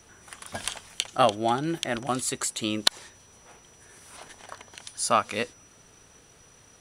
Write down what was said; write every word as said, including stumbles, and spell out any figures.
a one and one sixteenth socket